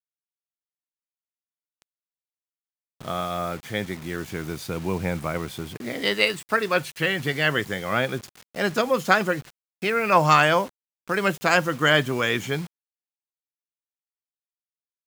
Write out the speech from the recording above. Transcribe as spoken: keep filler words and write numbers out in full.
Uh, changing gears here, this uh, Wuhan virus is, it, it's pretty much changing everything, all right? It's, and it's almost time for, here in Ohio, pretty much time for graduation.